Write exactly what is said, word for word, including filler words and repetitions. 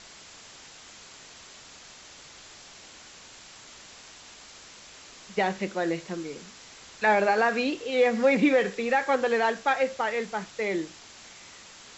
Ya sé cuál es también. La verdad la vi y es muy divertida cuando le da el, pa- el pa- el pastel.